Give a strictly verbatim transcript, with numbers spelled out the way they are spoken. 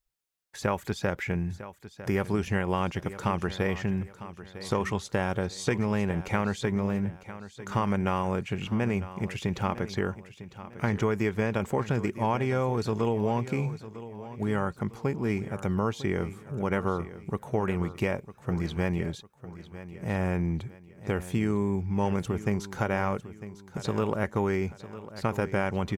self-deception, the evolutionary logic of conversation, social status, signaling and counter-signaling, common knowledge. There's many interesting topics here. I enjoyed the event. Unfortunately, the audio is a little wonky. We are completely at the mercy of whatever recording we get from these venues. And there are a few moments where things cut out. It's a little echoey. It's not that bad once you